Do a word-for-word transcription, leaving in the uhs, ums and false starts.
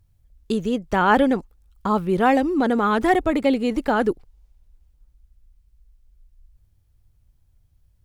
ఇది దారుణం! ఆ విరాళం మనం ఆధారపడగలిగేది కాదు.